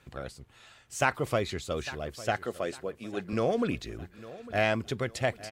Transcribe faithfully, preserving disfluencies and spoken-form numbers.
person. Sacrifice your social life, sacrifice what you would normally do um, to protect